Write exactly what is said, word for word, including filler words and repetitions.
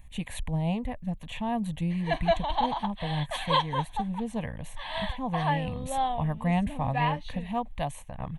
She explained that the child's duty would be to point out the wax figures to the visitors and tell their I names, while her grandfather Sebastian. could help dust them.